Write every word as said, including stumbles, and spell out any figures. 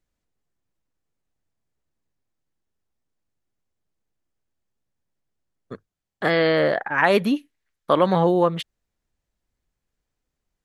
آه عادي، طالما هو مش